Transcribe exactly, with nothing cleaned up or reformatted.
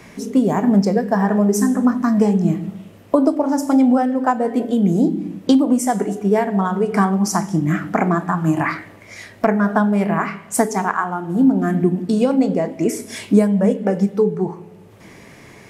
ikhtiar menjaga keharmonisan rumah tangganya. Untuk proses penyembuhan luka batin ini, ibu bisa berikhtiar melalui kalung sakinah permata merah. Permata merah secara alami mengandung ion negatif yang baik bagi tubuh.